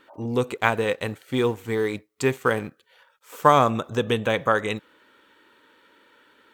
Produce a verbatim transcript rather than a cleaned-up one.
look at it and feel very different from the Midnight Bargain.